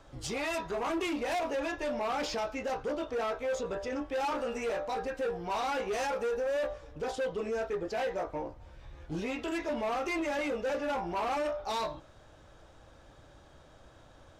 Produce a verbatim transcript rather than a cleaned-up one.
जे गवांढी यहर देवे ते मां छाती का दुध पिया के उस बच्चे नूं प्यार दिंदी है, पर जिथे मां यहर दे दे दसो दुनिया ते बचाएगा कौन? लीडर एक मां की न्याई हुंदा जिहड़ा मां आप